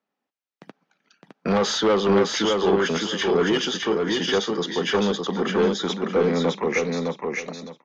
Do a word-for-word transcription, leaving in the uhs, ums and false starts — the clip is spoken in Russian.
Нас связывает чувство общности человечества, и сейчас эта сплоченность подвергается испытанию на прочность.